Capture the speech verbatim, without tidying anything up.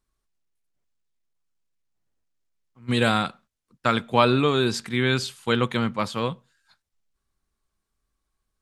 Mira, tal cual lo describes fue lo que me pasó.